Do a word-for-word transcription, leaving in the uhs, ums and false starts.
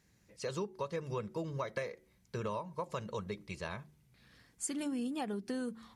sẽ giúp có thêm nguồn cung ngoại tệ, từ đó góp phần ổn định tỷ giá. Xin lưu ý nhà đầu tư,